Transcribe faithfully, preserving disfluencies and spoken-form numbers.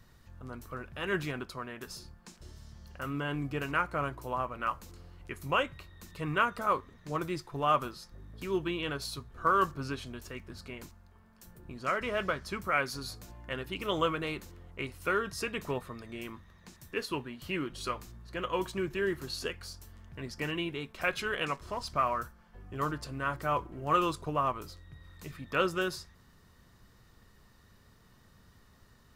and then put an energy onto Tornadus, and then get a knockout on Quilava. Now, if Mike can knock out one of these Quilavas, he will be in a superb position to take this game. He's already ahead by two prizes, and if he can eliminate a third Cyndaquil from the game, this will be huge. So he's going to Oak's New Theory for six, and he's going to need a catcher and a plus power in order to knock out one of those Quilavas. If he does this,